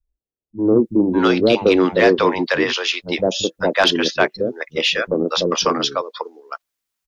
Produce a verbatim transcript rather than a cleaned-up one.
no hi tinguin un dret o un interès legítims, en cas que es tracti d'una queixa, les persones que la formulen.